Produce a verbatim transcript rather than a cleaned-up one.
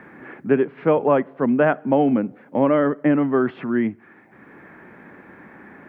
that it felt like from that moment on our anniversary,